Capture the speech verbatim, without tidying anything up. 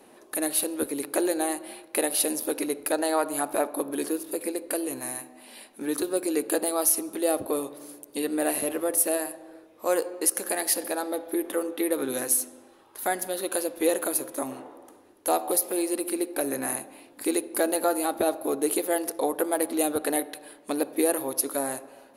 Connection पर click कर लेना है। कनेक्शंस पर क्लिक करने के बाद यहाँ पे आपको ब्लूटूथ पर क्लिक कर लेना है। ब्लूटूथ पर क्लिक करने के बाद सिंपली आपको ये मेरा हेयरबड्स है और इसका कनेक्शन का नाम है पी ट्वेंटी डब्ल्यू एस। तो फ्रेंड्स मैं इसको कैसे पेयर कर सकता हूँ, तो आपको इस पर इजीली क्लिक कर लेना है। क्लिक करने के बाद यहाँ पे आपको देखिए फ्रेंड्स ऑटोमेटिकली यहाँ पे कनेक्ट मतलब पेयर हो चुका है।